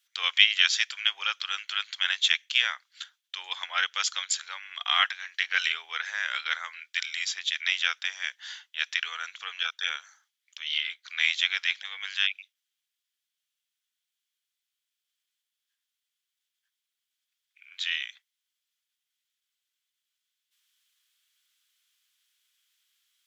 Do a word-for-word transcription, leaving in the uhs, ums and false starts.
तो अभी जैसे तुमने बोला तुरंत तुरंत मैंने चेक किया, तो हमारे पास कम से कम आठ घंटे का लेओवर है अगर हम दिल्ली से चेन्नई जाते हैं या तिरुवनंतपुरम जाते हैं, तो ये एक नई जगह देखने को मिल जाएगी। जी।